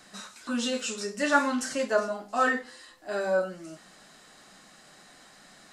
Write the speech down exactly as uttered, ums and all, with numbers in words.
que j'ai, que je vous ai déjà montré dans mon haul euh,